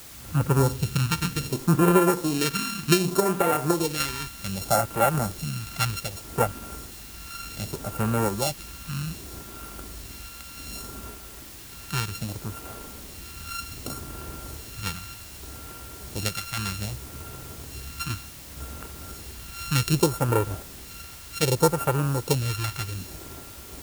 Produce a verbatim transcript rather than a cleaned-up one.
M'incontra las novedades. En esta actual, haciendo de ya. Pues ya pasamos, ¿no? Me quito el sombrero, sobre todo sabiendo cómo es la academia.